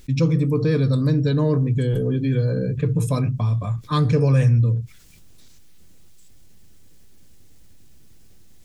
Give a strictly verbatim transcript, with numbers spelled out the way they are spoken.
di giochi di potere talmente enormi che, voglio dire, che può fare il Papa, anche volendo.